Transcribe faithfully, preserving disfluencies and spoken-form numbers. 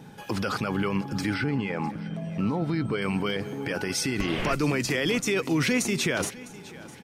Вдохновлен движением. Новый бэ эм вэ пятой серии. Подумайте о лете уже сейчас.